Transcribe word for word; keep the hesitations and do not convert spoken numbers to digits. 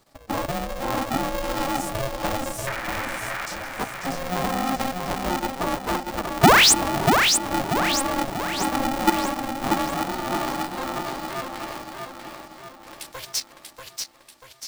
Wait, wait, wait.